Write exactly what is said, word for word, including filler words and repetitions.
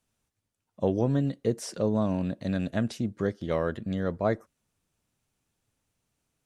A woman its alone in an empty brickyard near a bike